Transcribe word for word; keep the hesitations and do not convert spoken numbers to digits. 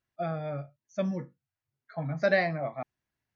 เอ่อสมุดของนักแสดงน่ะเหรอครับ